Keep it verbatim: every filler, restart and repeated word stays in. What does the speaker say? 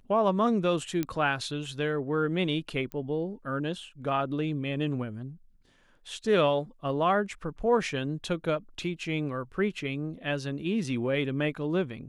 While among those two classes there were many capable, earnest, godly men and women, still a large proportion took up teaching or preaching as an easy way to make a living,